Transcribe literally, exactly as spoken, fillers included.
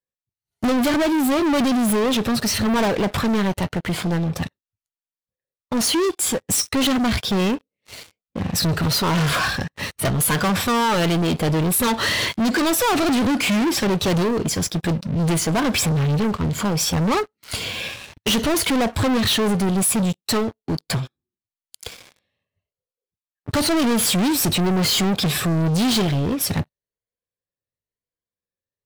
Donc verbaliser, modéliser, je pense que c'est vraiment la, la première étape la plus fondamentale. Ensuite, ce que j'ai remarqué, parce que nous commençons à avoir, nous avons cinq enfants, l'aîné est adolescent, nous commençons à avoir du recul sur les cadeaux et sur ce qui peut nous décevoir, et puis ça m'est arrivé encore une fois aussi à moi. Je pense que la première chose est de laisser du temps au temps. Quand on est déçu, c'est une émotion qu'il faut digérer, cela